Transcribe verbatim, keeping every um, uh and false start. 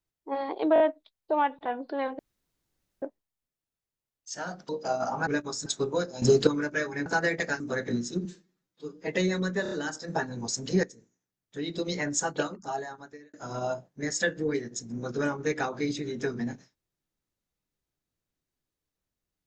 আহ, এবার তোমার টার্ন, তুমি আমাকে। আচ্ছা, তো আহ, আমরা এগুলা কোশ্চেন করবো, যেহেতু আমরা প্রায় অনেক তাদের একটা কাজ করে ফেলেছি। তো এটাই আমাদের লাস্ট এন্ড ফাইনাল কোশ্চেন, ঠিক আছে? যদি তুমি অ্যান্সার দাও তাহলে আমাদের আহ ম্যাচটা ড্র হয়ে যাচ্ছে, বলতে পারো আমাদের কাউকে কিছু দিতে হবে না।